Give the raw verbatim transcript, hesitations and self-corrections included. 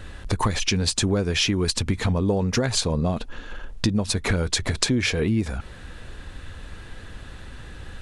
The question as to whether she was to become a laundress or not did not occur to Katusha either.